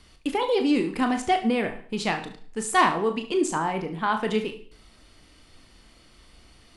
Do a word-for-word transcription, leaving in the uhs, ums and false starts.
"If any of you come a step nearer," he shouted, "the sow will be inside in half a jiffy."